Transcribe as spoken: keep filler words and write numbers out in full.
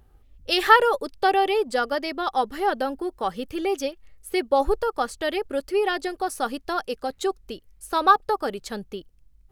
ଏହାର ଉତ୍ତରରେ ଜଗଦେବ ଅଭୟଦଙ୍କୁ କହିଥିଲେ ଯେ, ସେ ବହୁତ କଷ୍ଟରେ ପୃଥ୍ୱୀରାଜଙ୍କ ସହିତ ଏକ ଚୁକ୍ତି ସମାପ୍ତ କରିଛନ୍ତି ।